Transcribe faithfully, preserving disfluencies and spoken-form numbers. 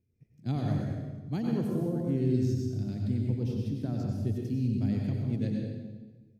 All right. My number four is a game published in two thousand fifteen by a company that